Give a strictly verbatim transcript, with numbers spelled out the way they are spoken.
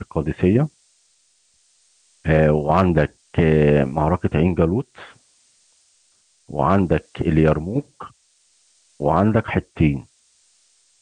القادسية. آه، وعندك آه، معركة عين جالوت، وعندك اليرموك، وعندك حطين.